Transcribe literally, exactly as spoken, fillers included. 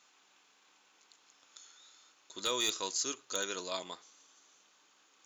куда уехал цирк кавер лама